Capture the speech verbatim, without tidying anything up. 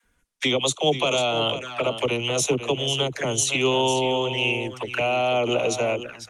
digamos como para, para ponerme a hacer como una canción y tocarla, o sea,